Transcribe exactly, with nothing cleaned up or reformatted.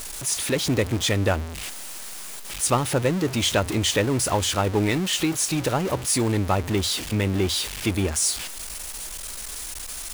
Jetzt flächendeckend gendern. Zwar verwendet die Stadt in Stellungsausschreibungen stets die drei Optionen weiblich, männlich, divers.